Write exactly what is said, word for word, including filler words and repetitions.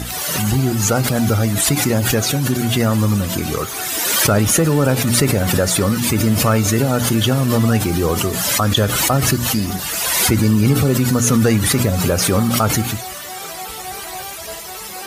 Bu yıl zaten daha yüksek bir enflasyon görüleceği anlamına geliyor. Tarihsel olarak yüksek enflasyon, Fed'in faizleri artıracağı anlamına geliyordu. Ancak artık değil. Fed'in yeni paradigmasında yüksek enflasyon artık